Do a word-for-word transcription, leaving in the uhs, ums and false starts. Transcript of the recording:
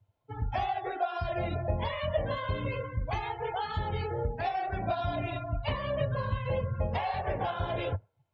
Everybody, everybody, everybody, everybody, everybody, everybody.